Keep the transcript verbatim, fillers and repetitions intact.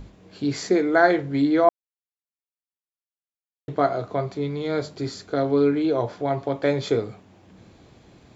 he said life beyond but a continuous discovery of one potential